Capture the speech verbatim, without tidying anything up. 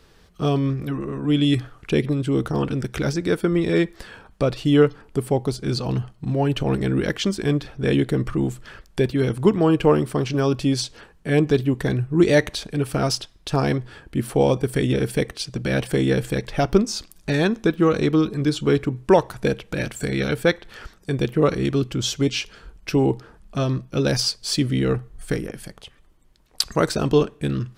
um, really taken into account in the classic F M E A. But here the focus is on monitoring and reactions, and there you can prove that you have good monitoring functionalities and that you can react in a fast time before the failure effect, the bad failure effect happens, and that you are able in this way to block that bad failure effect, and that you are able to switch to um, a less severe failure effect. For example, in